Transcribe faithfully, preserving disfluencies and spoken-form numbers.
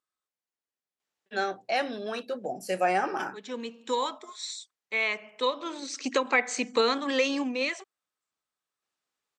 Não, é muito bom, você vai amar. Ô, Dilmi, todos, é, todos os que estão participando leem o mesmo?